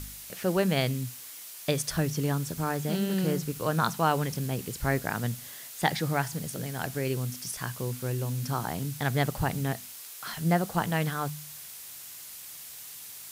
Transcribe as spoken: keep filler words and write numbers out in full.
for women, it's totally unsurprising mm. because we've, and that's why I wanted to make this program. And sexual harassment is something that I've really wanted to tackle for a long time, and I've never quite know, I've never quite known how